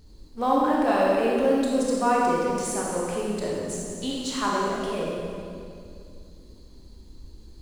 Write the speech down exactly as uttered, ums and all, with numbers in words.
Long ago, England was divided into several kingdoms, each having a king.